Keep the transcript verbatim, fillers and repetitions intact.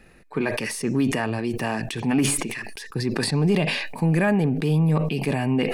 quella che è seguita alla vita giornalistica, se così possiamo dire, con grande impegno e grande